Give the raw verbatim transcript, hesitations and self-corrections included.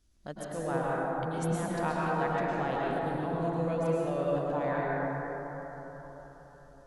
Let's go out, and he snapped off the electric light, leaving only the rosy glow of the fire.